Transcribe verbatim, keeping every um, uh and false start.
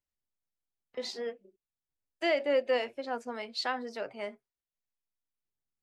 就是对对对，非常聪明，是二十九天。